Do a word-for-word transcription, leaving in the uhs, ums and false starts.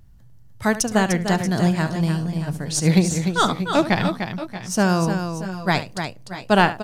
Parts of that are definitely happening in the first series. Oh, okay, okay, okay. So, so right, right, right. But I,